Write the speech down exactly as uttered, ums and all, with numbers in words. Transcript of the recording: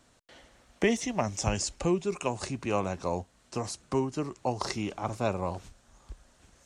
Beth yw mantais powdr golchi biolegol dros bowdr olchi arferol?